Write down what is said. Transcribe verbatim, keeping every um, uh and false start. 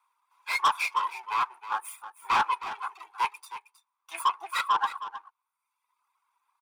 Schnappschnecken werden als Wärmebilder entdeckt, die von Hubschraubern